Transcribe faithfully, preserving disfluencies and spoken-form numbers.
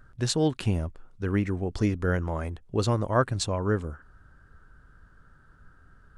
This old camp, the reader will please bear in mind, was on the Arkansas River.